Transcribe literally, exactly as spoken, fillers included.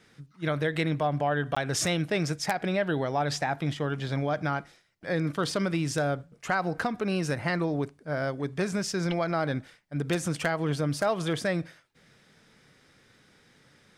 you know, they're getting bombarded by the same things that's happening everywhere, a lot of staffing shortages and whatnot. And for some of these uh, travel companies that handle with uh, with businesses and whatnot, and, and the business travelers themselves, they're saying,